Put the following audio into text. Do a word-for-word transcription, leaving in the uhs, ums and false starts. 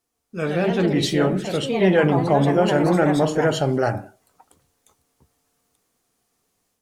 Les grans ambicions respiren incòmodes en una atmosfera semblant.